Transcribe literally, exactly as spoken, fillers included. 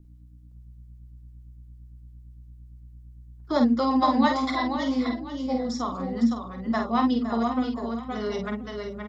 ส่วนตัวมองว่าถ้ามีครูสอนแบบว่ามีโค้ชประกบเลยมัน